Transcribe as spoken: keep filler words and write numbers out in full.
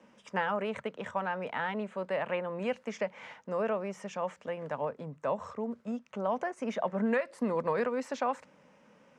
Genau richtig. Ich habe nämlich eine der renommiertesten Neurowissenschaftlerinnen hier im Dachraum eingeladen. Sie ist aber nicht nur Neurowissenschaftlerin.